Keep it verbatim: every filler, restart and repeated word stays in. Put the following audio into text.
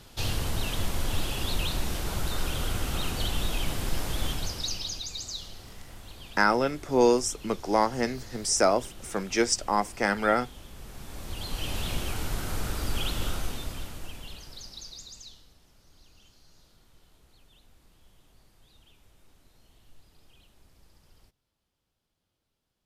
Alan pulls McLaughlin himself from just off camera.